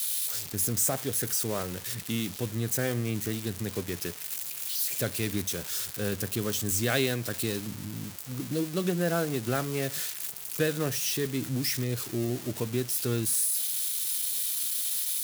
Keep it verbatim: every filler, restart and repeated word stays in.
Jestem sapioseksualny i podniecają mnie inteligentne kobiety. Takie, wiecie, e, takie właśnie z jajem, takie, no, no generalnie dla mnie pewność siebie, uśmiech u, u kobiet to jest